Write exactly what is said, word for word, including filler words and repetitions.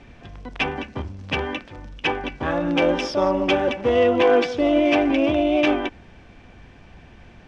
And the song that they were singing